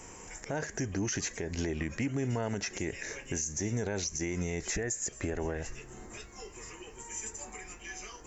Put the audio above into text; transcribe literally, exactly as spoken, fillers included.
Ах ты, душечка, для любимой мамочки, с день рождения, часть первая.